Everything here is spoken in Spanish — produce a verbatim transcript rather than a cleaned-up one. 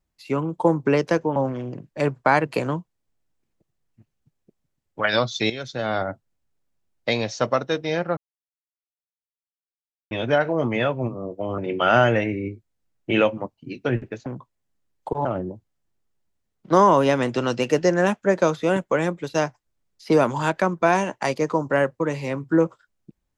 completa con el parque, ¿no? Bueno, sí, o sea, en esa parte tienes razón. No te da como miedo como, con animales y, y los mosquitos y qué sé yo. Con- No, obviamente uno tiene que tener las precauciones, por ejemplo, o sea, si vamos a acampar, hay que comprar, por ejemplo,